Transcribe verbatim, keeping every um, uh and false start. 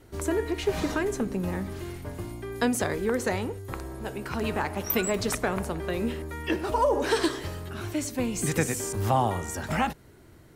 Send a picture if you find something there. I'm sorry, you were saying? Let me call you back. I think I just found something. Oh! Oh, this vase. Vase. Perhaps